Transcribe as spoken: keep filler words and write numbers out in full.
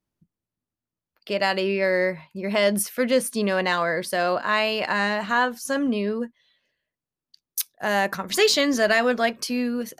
get out of your your heads for just, you know, an hour or so, I uh, have some new uh, conversations that I would like to